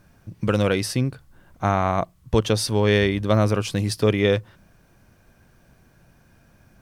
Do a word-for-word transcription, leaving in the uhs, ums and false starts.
Brno Racing a počas svojej dvanásťročnej histórie